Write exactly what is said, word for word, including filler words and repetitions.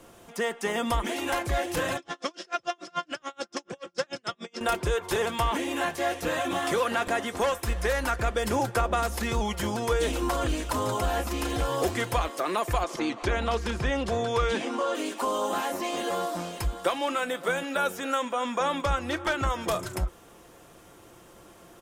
Tetema, mina tetema. Tushagombana tupo tena, mina tetema, mina tetema. Kiona kajiposti tena kabenuka basi ujue jimbo liko wazilo. Ukipata nafasi tena usizingue jimbo liko wazilo. Kama unanipenda sina mbambamba nipe namba.